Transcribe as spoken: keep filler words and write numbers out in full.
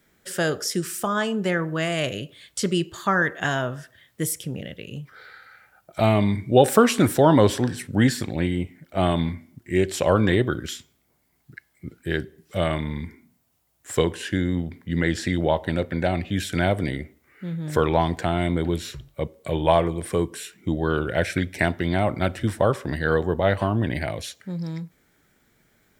folks who find their way to be part of this community? Um, well, first and foremost, at least recently, um, it's our neighbors. It um, folks who you may see walking up and down Houston Avenue. Mm-hmm. For a long time, it was a, a lot of the folks who were actually camping out not too far from here over by Harmony House. Mm-hmm.